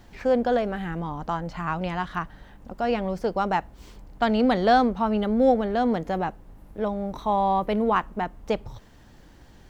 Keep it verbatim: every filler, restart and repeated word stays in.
ขึ้นก็เลยมาหาหมอตอนเช้าเนี่ยแหละค่ะแล้วก็ยังรู้สึกว่าแบบตอนนี้เหมือนเริ่มพอมีน้ำมูกมันเริ่มเหมือนจะแบบลงคอเป็นหวัดแบบเจ็บ